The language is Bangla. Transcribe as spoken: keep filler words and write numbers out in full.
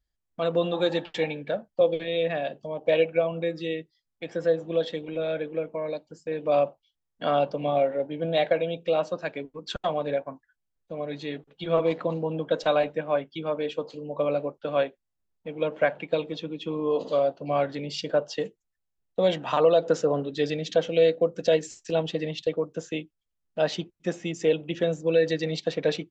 মানে বন্দুকের যে ট্রেনিংটা। তবে হ্যাঁ, তোমার প্যারেড গ্রাউন্ডে যে এক্সারসাইজ গুলো সেগুলা রেগুলার করা লাগতেছে, বা আহ, তোমার বিভিন্ন একাডেমিক ক্লাসও থাকে বুঝছো আমাদের এখন। তোমার ওই যে কিভাবে কোন বন্দুকটা চালাইতে হয়, কিভাবে শত্রুর মোকাবেলা করতে হয়, এগুলোর প্র্যাকটিক্যাল কিছু কিছু আহ, তোমার জিনিস শেখাচ্ছে। তো বেশ ভালো লাগতেছে বন্ধু, যে জিনিসটা আসলে করতে চাইছিলাম সেই জিনিসটাই করতেছি, আহ, শিখতেছি। সেলফ ডিফেন্স বলে যে জিনিসটা সেটা শিখ